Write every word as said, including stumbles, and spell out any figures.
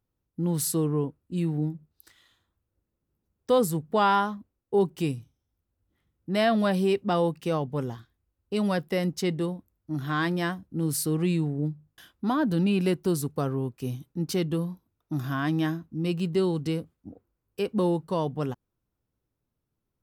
n'usoro iwu, tozukwa oke na-enweghị ịkpa oke ọbụla inweta nchedo nha anya n'usoro iwu. Mmadụ niile tozukwara oke nchedo nha anya megide ụdị ịkpa oke ọbụla.